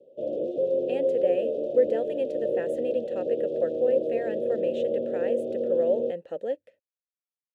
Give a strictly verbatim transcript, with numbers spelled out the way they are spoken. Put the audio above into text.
And today, we're delving into the fascinating topic of pourquoi faire une formation de prise de parole in public.